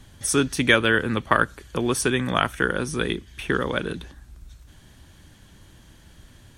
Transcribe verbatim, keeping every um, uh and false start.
slid together in the park, eliciting laughter as they pirouetted.